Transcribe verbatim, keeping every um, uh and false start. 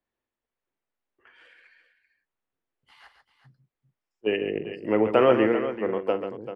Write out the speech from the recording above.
Sí, me gustan los libros, pero no tanto.